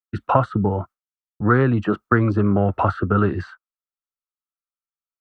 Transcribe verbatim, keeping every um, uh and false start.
is possible really just brings in more possibilities.